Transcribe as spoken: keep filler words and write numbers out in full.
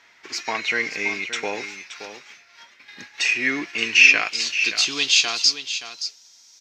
sponsoring a twelve two inch shots. The two inch shots